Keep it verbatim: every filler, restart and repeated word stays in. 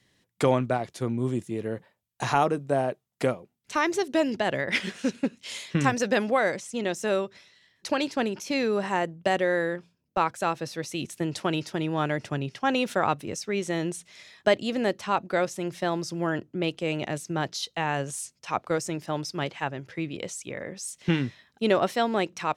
going back to a movie theater. How did that go? Times have been better. hmm. Times have been worse. You know, so twenty twenty-two had better box office receipts than twenty twenty-one or twenty twenty for obvious reasons. But even the top grossing films weren't making as much as top grossing films might have in previous years. Hmm. You know, a film like Top